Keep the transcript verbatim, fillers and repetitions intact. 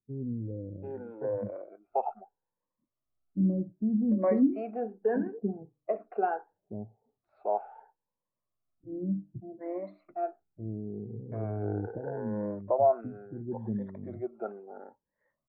الفخمة مرسيدس بنز اس كلاس. صح. ماشي. طبعا تفاصيل كتير جدا